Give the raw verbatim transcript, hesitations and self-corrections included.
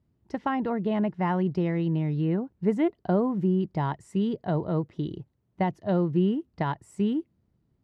To find Organic Valley Dairy near you, visit o v dot coop. That's o v dot coop.